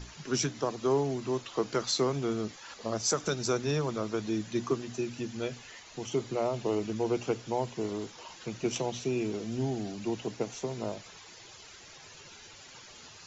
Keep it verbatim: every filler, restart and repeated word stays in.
Brigitte Bardot ou d'autres personnes. À certaines années, on avait des, des comités qui venaient pour se plaindre des mauvais traitements que on était censés, nous ou d'autres personnes, à